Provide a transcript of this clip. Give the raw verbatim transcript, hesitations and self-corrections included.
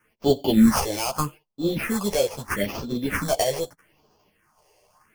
e che menzionata in seguito al successo degli Full Edit.